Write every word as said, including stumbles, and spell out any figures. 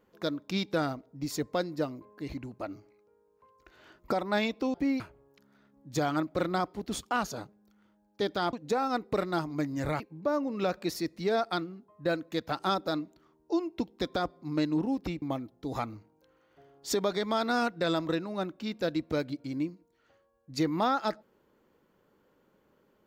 kita di sepanjang kehidupan. Karena itu, jangan pernah putus asa, tetapi jangan pernah menyerah. Bangunlah kesetiaan dan ketaatan untuk tetap menuruti firman Tuhan. Sebagaimana dalam renungan kita di pagi ini, jemaat